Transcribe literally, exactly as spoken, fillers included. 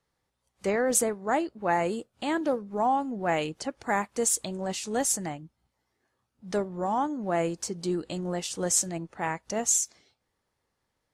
There is a right way and a wrong way to practice English listening. The wrong way to do English listening practice